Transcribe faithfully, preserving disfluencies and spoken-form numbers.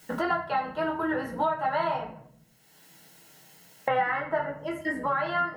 قلت لك يعني كيلو كل اسبوع. تمام، يعني انت بتقيس اسبوعيا